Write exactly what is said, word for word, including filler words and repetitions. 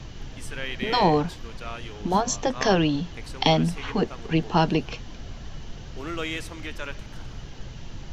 Knorr, Monster Curry, and Food Republic. 오늘 너희의 섬길 자를 택하라.